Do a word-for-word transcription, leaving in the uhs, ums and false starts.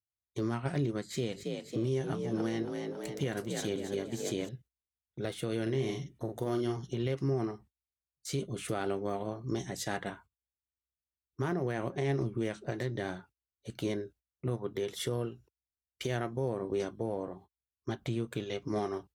imaka alip acel imiya angwen ki pyera abicel wiye abicel lacoyone ogonyo i leb munu ci ocwalo woko me acata. Man oweko en oyek adada i kin lobo del col pyera aboro wiye aboro ma tiyo ki leb munu.